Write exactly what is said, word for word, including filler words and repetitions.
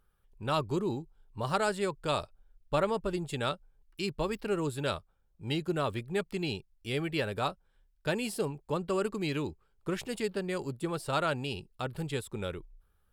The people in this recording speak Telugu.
నా గురు మహారాజ యొక్క పరమపదించిన ఈ పవిత్ర రోజున మీకు నా విజ్ఞప్తిని ఏమిటి అనగా కనీసం కొంతవరకు మీరు కృష్ణచైతన్య ఉద్యమ సారాన్ని అర్థం చేసుకున్నారు.